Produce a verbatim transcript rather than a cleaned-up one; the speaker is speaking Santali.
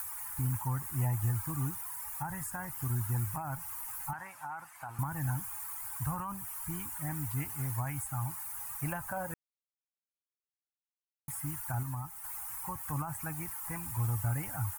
ᱯᱤᱱ ᱠᱳᱰ ᱮᱭᱟᱭ ᱜᱮᱞ ᱛᱩᱨᱩᱭ ᱟᱨᱮ ᱥᱟᱭ ᱛᱩᱨᱩᱭ ᱜᱮᱞ ᱵᱟᱨ ᱟᱨᱮ ᱟᱨ ᱛᱟᱞᱢᱟ ᱨᱮᱱᱟᱜ ᱫᱷᱚᱨᱚᱱ ᱯᱤ ᱮᱢ ᱡᱮ ᱮ ᱳᱣᱟᱭ ᱥᱟᱶ ᱮᱞᱟᱠᱟ ᱨᱮ ᱛᱟᱞᱢᱟ ᱠᱚ ᱛᱚᱞᱟᱥ ᱞᱟᱹᱜᱤᱫ ᱛᱮᱢ ᱜᱚᱲᱚ ᱫᱟᱲᱮᱭᱟᱜᱼᱟ?